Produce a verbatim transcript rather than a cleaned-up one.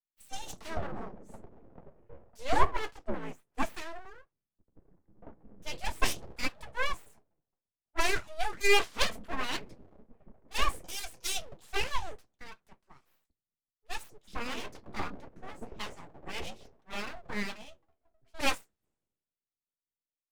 Sea animals. Do you recognize this animal? Did you say octopus? Well, you are half correct. This is a giant octopus. This giant octopus has a reddish brown body plus